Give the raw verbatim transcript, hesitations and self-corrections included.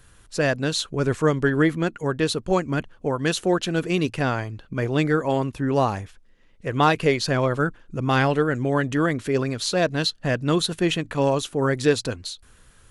Sadness, whether from bereavement or disappointment or misfortune of any kind, may linger on through life. In my case, however, the milder and more enduring feeling of sadness had no sufficient cause for existence.